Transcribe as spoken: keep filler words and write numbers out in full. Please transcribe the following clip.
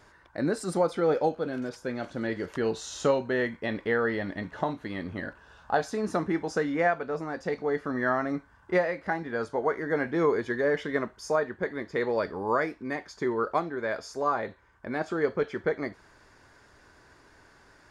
And this is what's really opening this thing up to make it feel so big and airy and, and comfy in here. I've seen some people say, yeah, but doesn't that take away from your awning? Yeah, it kind of does, but what you're going to do is you're actually going to slide your picnic table like right next to or under that slide, and that's where you'll put your picnic